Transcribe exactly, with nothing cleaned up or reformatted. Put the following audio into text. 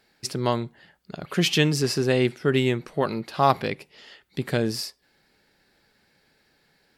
At least among uh, Christians, this is a pretty important topic because